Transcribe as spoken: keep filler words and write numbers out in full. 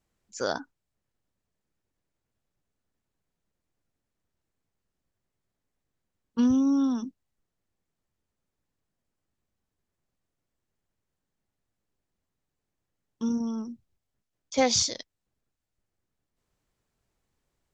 择。嗯，嗯，确实。